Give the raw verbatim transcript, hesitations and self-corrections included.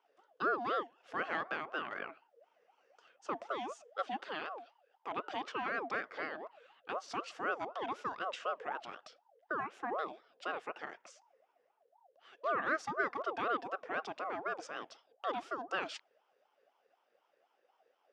you and me for how about that one? So please, if you can, go to patreon dot com and search for the Beautiful and True Project, or for me, Jennifer Cox. You are also welcome to donate to the project on my website, beautiful dash